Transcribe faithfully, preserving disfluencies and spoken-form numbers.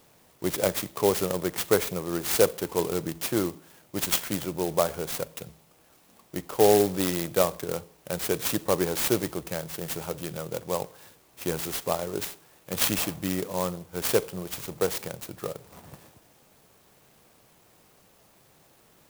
which actually causes an overexpression of a receptor called E R B two, which is treatable by Herceptin. We called the doctor and said she probably has cervical cancer. And he said, how do you know that? Well, she has this virus, and she should be on Herceptin, which is a breast cancer drug.